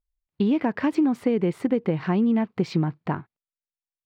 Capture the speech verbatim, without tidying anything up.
家が火事のせいですべて灰になってしまった。